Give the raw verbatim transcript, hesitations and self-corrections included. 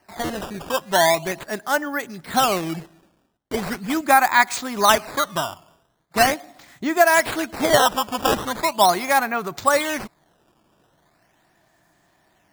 fantasy football that's an unwritten code is that you got to actually like football, okay? You got to actually care for professional football. You got to know the players.